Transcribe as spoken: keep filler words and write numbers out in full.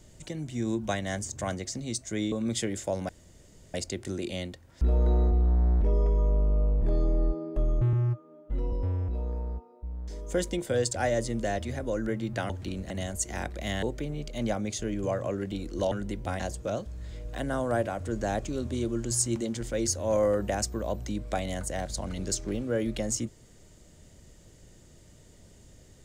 You can view Binance transaction history. So make sure you follow my, my step till the end. First thing first, I assume that you have already downloaded the Binance app and open it, and yeah, make sure you are already logged the Binance as well. And now right after that, you will be able to see the interface or dashboard of the Binance apps on in the screen, where you can see